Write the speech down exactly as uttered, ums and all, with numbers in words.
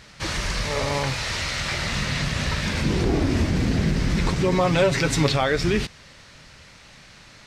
Ich guck doch mal, ne? Das letzte Mal Tageslicht.